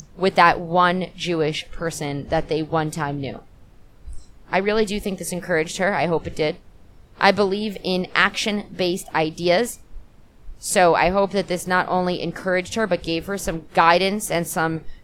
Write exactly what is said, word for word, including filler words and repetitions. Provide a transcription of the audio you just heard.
with that one Jewish person that they one time knew. I really do think this encouraged her. I hope it did. I believe in action-based ideas. So I hope that this not only encouraged her, but gave her some guidance and some